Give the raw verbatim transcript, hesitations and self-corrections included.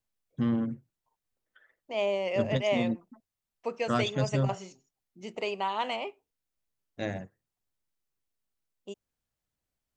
Hum. É, eu Eu, penso é, porque eu eu acho sei que que você essa gosta de, de treinar, né? é.